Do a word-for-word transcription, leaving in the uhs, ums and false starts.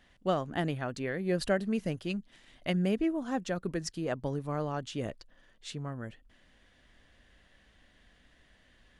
Well, anyhow, dear, you have started me thinking, and maybe we'll have Jockobinski at Bolivar Lodge yet, she murmured.